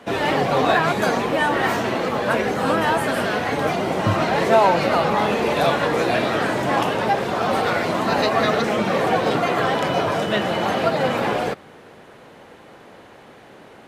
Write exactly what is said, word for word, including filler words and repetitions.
对，我们要等票嘞，我们还要等呢。票我找他，然后回来。这边等。